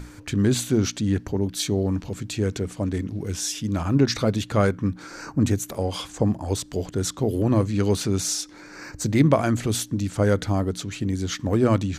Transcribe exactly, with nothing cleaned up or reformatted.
optimistisch. Die Produktion profitierte von den U S-China-Handelsstreitigkeiten und jetzt auch vom Ausbruch des Coronaviruses. Zudem beeinflussten die Feiertage zu chinesisch Neujahr die